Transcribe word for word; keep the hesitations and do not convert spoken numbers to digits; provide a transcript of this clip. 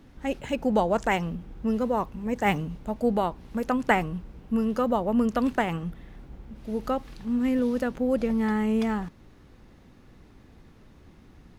ให้ให้กูบอกว่าแต่งมึงก็บอกไม่แต่งพอกูบอกไม่ต้องแต่งมึงก็บอกว่ามึงต้องแต่งกูก็ไม่รู้จะพูดยังไงอ่ะ